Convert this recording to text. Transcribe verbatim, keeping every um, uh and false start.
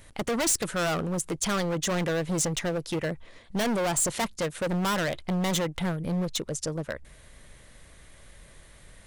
At the risk of her own was the telling rejoinder of his interlocutor, none the less effective for the moderate and measured tone in which it was delivered.